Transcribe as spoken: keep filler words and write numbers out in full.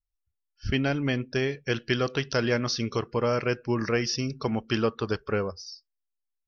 Finalmente, el piloto italiano se incorporó a Red Bull Racing como piloto de pruebas.